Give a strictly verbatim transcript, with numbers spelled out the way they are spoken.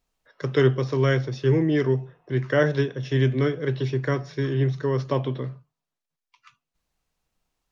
который посылается всему миру при каждой очередной ратификации Римского статута.